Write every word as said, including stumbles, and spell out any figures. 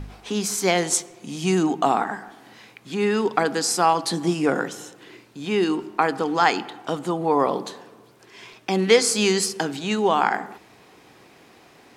He says, you are. You are the salt of the earth. You are the light of the world. And this use of you are